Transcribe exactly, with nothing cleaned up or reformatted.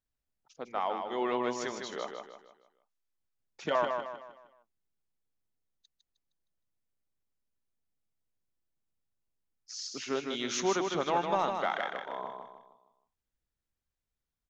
芬达我没有任何兴趣。第二名，死神，你说这不全都是漫改的吗？